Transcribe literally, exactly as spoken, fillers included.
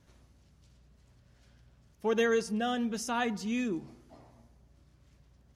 For there is none besides you.